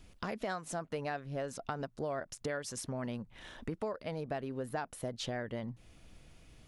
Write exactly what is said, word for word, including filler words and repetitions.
I found something of his on the floor upstairs this morning. Before anybody was up, said Sheridan.